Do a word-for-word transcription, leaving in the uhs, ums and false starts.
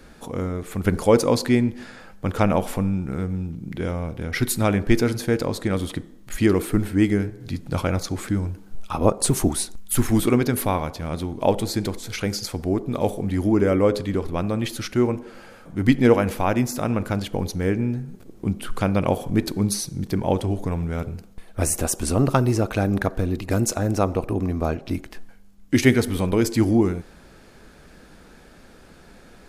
äh, von Wennkreuz ausgehen. Man kann auch von ähm, der, der Schützenhalle in Peterschensfeld ausgehen. Also es gibt vier oder fünf Wege, die nach Reinhardtshof führen. Aber zu Fuß? Zu Fuß oder mit dem Fahrrad, ja. Also Autos sind doch strengstens verboten, auch um die Ruhe der Leute, die dort wandern, nicht zu stören. Wir bieten jedoch einen Fahrdienst an, man kann sich bei uns melden und kann dann auch mit uns mit dem Auto hochgenommen werden. Was ist das Besondere an dieser kleinen Kapelle, die ganz einsam dort oben im Wald liegt? Ich denke, das Besondere ist die Ruhe.